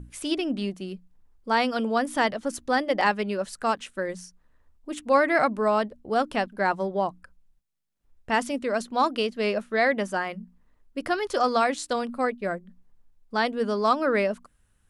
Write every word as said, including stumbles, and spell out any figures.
Exceeding beauty, lying on one side of a splendid avenue of Scotch firs, which border a broad, well-kept gravel walk. Passing through a small gateway of rare design, we come into a large stone courtyard, lined with a long array of